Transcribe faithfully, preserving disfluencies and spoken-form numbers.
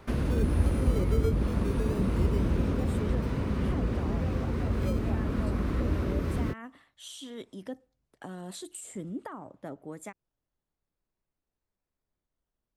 家是一个呃是群岛的国家。